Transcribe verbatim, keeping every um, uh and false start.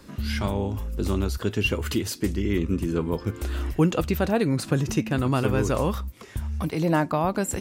schaue besonders kritisch auf die S P D in dieser Woche. Und auf die Verteidigungspolitik ja normalerweise auch. Und Elena Gorges,